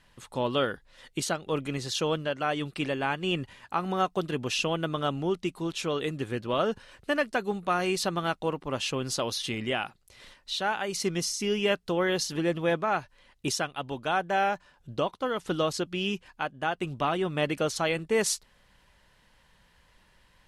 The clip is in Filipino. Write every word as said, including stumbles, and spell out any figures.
of Color, isang organisasyon na layong kilalanin ang mga kontribusyon ng mga multicultural individual na nagtagumpay sa mga korporasyon sa Australia. Siya ay si Miss Celia Torres Villanueva, isang abogada, Doctor of Philosophy at dating biomedical scientist.